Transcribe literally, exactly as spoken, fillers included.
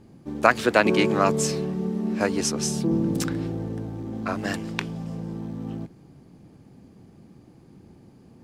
Danke für deine Gegenwart, Herr Jesus. Amen.